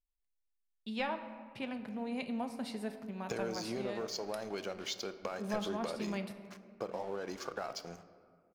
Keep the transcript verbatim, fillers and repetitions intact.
Ja pielęgnuję i mocno siedzę w klimatach There is właśnie universal language understood by everybody, but already forgotten.